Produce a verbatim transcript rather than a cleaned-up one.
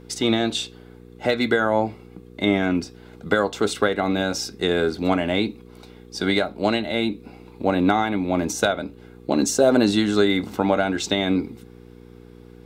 sixteen inch heavy barrel, and the barrel twist rate on this is one in eight. So we got one in eight, one in nine, and one in seven. one in seven is usually, from what I understand,